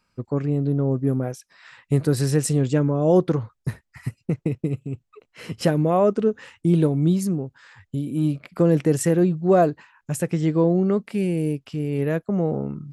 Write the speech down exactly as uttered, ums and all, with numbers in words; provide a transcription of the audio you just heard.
corriendo y no volvió más. Entonces el señor llamó a otro, llamó a otro y lo mismo, y, y con el tercero igual, hasta que llegó uno que, que era como,